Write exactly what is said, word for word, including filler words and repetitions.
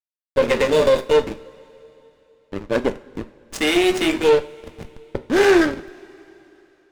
Porque tengo dos hobbies. ¿En serio? Sí, chico.